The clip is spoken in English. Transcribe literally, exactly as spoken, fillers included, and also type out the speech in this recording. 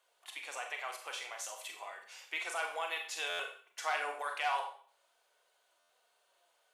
because I think I was pushing myself too hard. Because I wanted to try to work out